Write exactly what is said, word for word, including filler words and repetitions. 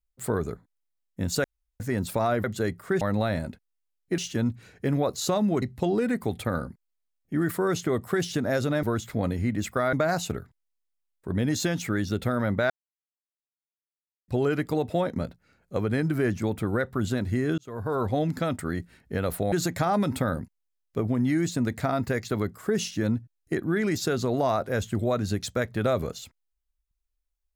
further. In Second Corinthians five, a Christian land, Christian in what some would be a political term. He refers to a Christian as an, verse twenty, he describes ambassador. For many centuries, the term ambassador political appointment of an individual to represent his or her home country in a foreign. It is a common term, but when used in the context of a Christian, it really says a lot as to what is expected of us.